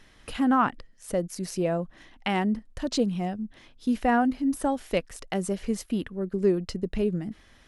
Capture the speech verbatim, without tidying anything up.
"Cannot," said Soussio, and, touching him, he found himself fixed as if his feet were glued to the pavement.